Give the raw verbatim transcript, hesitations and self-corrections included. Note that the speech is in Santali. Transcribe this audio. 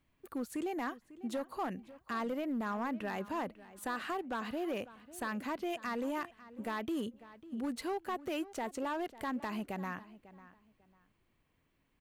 ᱠᱩᱥᱤ ᱞᱮᱱᱟ ᱡᱚᱠᱷᱚᱱ ᱟᱞᱮᱨᱮᱱ ᱱᱟᱣᱟ ᱰᱨᱟᱭᱵᱷᱟᱨ ᱥᱟᱦᱟᱨ ᱵᱟᱦᱨᱮ ᱨᱮ ᱥᱟᱸᱜᱷᱟᱨ ᱨᱮ ᱟᱞᱮᱭᱟᱜ ᱜᱟᱹᱰᱤ ᱵᱩᱡᱷᱟᱹᱣ ᱠᱟᱛᱮᱭ ᱪᱟᱪᱞᱟᱣᱮᱫ ᱠᱟᱱ ᱛᱟᱦᱮᱸ ᱠᱟᱱᱟ ᱾